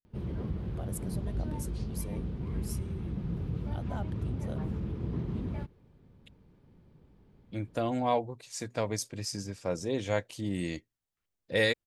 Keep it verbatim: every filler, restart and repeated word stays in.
Parece que é só minha cabeça que não se, não se adapta, sabe? Então, algo que você talvez precise fazer, já que